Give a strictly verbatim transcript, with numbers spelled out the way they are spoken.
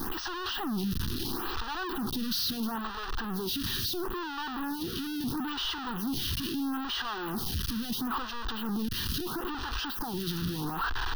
inny podejście mówi i inny myślenie. I właśnie chodzi o to, żeby trochę im tak przestawić w głowach.